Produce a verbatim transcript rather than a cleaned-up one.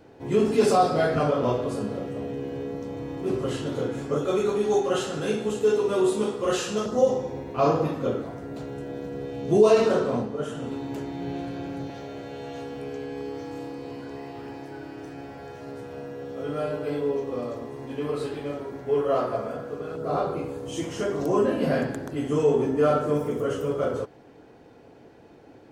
युद्ध के साथ बैठना मैं बहुत पसंद करता हूं। कोई प्रश्न कर, और कभी कभी वो प्रश्न नहीं पूछते तो मैं उसमें प्रश्न को आरोपित करता हूं, बुआई करता हूं प्रश्न। अभी मैं कहीं वो यूनिवर्सिटी में बोल रहा था मैं, तो मैंने कहा कि शिक्षक वो नहीं है कि जो विद्यार्थियों के प्रश्नों का